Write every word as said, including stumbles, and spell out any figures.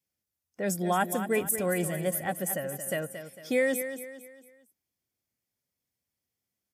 There's, There's lots, lots of great, great stories in this episode, episode. so here's... here's